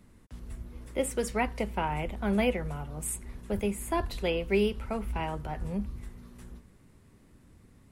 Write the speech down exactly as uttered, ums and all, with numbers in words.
This was rectified on later models with a subtly re-profiled button